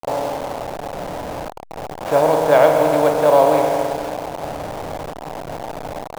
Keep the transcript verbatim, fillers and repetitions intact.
شهر التعبد والتراويح،